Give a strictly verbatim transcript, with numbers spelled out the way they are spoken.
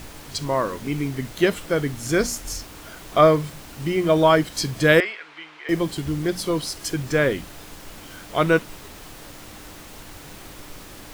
tomorrow, meaning the gift that exists of being alive today and being able to do mitzvos today. On a